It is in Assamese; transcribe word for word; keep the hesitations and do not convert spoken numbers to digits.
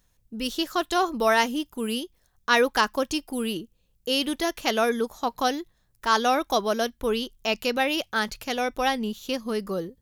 বিশেষতঃ বৰাহী কুৰি আৰু কাকতি কুৰি এই দুটা খেলৰ লোকসকল কালৰ কবলত পৰি একেবাৰেই আঠখেলৰ পৰা নিঃশেষ হৈ গল।